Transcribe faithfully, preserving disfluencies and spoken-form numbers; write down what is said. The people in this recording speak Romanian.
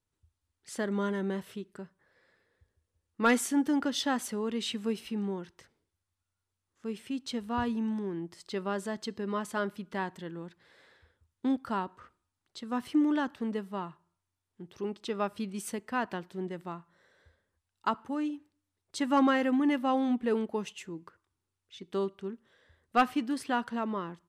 Sărmana mea fiică, mai sunt încă șase ore și voi fi mort. Voi fi ceva imund, ce va zace pe masa amfiteatrelor, un cap ce va fi mulat undeva, un trunchi ce va fi disecat altundeva, apoi ce va mai rămâne va umple un coșciug și totul va fi dus la Clamart,